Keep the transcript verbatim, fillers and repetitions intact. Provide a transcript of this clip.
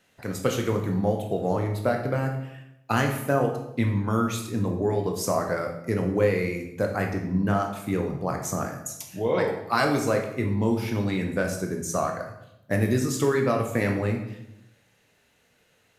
and especially going through multiple volumes back to back, I felt immersed in the world of Saga in a way that I did not feel in Black Science. Whoa. Like, I was like emotionally invested in Saga. And it is a story about a family.